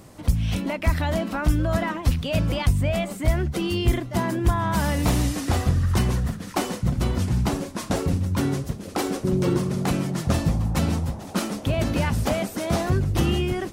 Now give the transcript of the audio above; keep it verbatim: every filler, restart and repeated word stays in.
La caja de Pandora que te hace sentir tan mal. Que te hace sentir